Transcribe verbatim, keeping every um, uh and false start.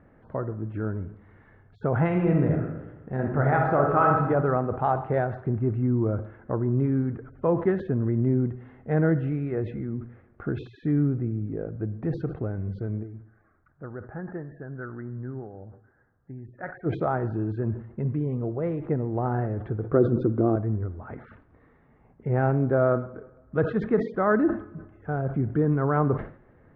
part of the journey. So hang in there. And perhaps our time together on the podcast can give you a, a renewed focus and renewed energy as you pursue the uh, the disciplines and the, the repentance and the renewal, these exercises in, in being awake and alive to the presence of God in your life. And uh, let's just get started. Uh, if you've been around the